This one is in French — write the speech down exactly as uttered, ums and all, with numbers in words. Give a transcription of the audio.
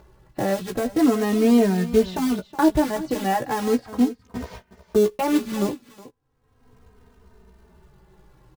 Euh, j'ai passé mon année euh, d'échange international à Moscou, au M D I M O.